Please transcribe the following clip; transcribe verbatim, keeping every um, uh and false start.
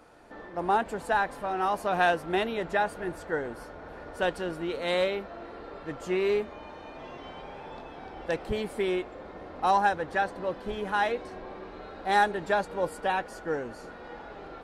The Mantra saxophone also has many adjustment screws, such as the A, the G, the key feet, all have adjustable key height and adjustable stack screws.